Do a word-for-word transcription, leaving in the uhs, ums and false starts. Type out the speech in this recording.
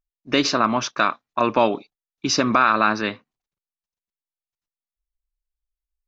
deixa la mosca al bou i se'n va a l'ase.